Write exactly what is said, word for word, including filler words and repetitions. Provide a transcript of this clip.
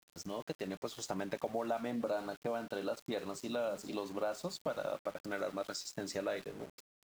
¿no? Que tiene pues justamente como la membrana que va entre las piernas y las y los brazos para, para generar más resistencia al aire, ¿no?